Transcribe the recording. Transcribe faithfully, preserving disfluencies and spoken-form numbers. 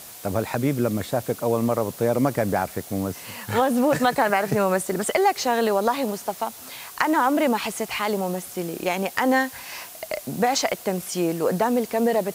طب هالحبيب لما شافك اول مره بالطياره ما كان بيعرفك ممثل؟ مزبوط، ما كان بيعرفني ممثله. بس اقول لك شغله والله مصطفى، انا عمري ما حسيت حالي ممثله، يعني انا بعشق التمثيل وقدام الكاميرا